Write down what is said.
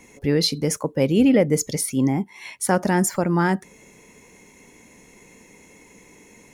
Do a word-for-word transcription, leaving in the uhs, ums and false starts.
și descoperirile despre sine s-au transformat